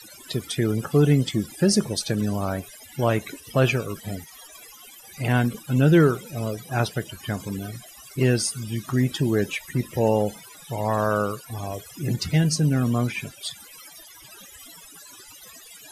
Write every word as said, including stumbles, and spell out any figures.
to, to including to physical stimuli like pleasure or pain. And another uh, aspect of temperament is the degree to which people are uh, intense in their emotions.